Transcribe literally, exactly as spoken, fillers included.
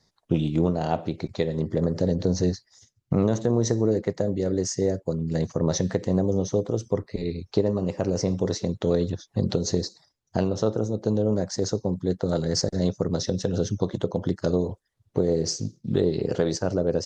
y una A P I que quieren implementar. Entonces, no estoy muy seguro de qué tan viable sea con la información que tenemos nosotros porque quieren manejarla cien por ciento ellos. Entonces, al nosotros no tener un acceso completo a la- esa información, se nos hace un poquito complicado, pues, de revisar la veracidad